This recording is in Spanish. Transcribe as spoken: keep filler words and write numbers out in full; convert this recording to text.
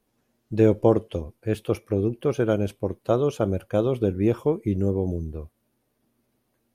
De Oporto, estos productos eran exportados a mercados del Viejo y Nuevo Mundo.